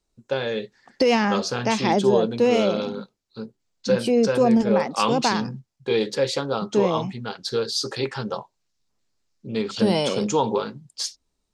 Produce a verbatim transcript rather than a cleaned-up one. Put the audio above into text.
带对呀、老三带孩子，去做那对，个，嗯，你在去坐在那个那个缆车吧，昂坪，对，在香港坐昂对坪缆车是可以看到，那个很很对壮观。